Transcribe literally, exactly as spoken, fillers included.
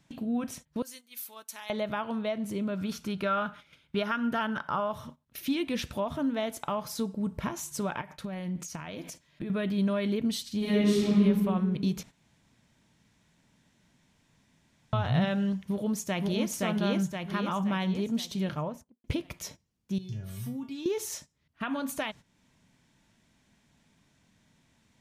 gut? Wo sind die Vorteile? Warum werden sie immer wichtiger? Wir haben dann auch viel gesprochen, weil es auch so gut passt zur aktuellen Zeit, über die neue Lebensstilstudie vom I T, ähm, worum es da geht. Da geht, da haben auch mal einen Lebensstil rausgepickt. Die ja. Foodies haben uns da